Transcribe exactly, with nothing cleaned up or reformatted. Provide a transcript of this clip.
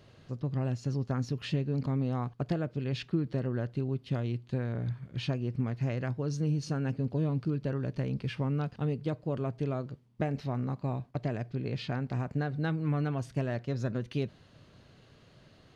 Adatokra lesz ezután szükségünk, ami a, a település külterületi útjait segít majd helyrehozni, hiszen nekünk olyan külterületeink is vannak, amik gyakorlatilag bent vannak a, a településen, tehát nem, nem, nem azt kell elképzelni, hogy két